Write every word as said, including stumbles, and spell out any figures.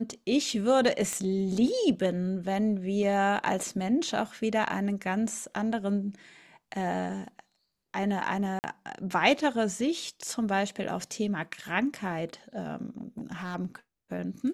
Und ich würde es lieben, wenn wir als Mensch auch wieder einen ganz anderen, äh, eine, eine weitere Sicht zum Beispiel auf Thema Krankheit ähm, haben könnten.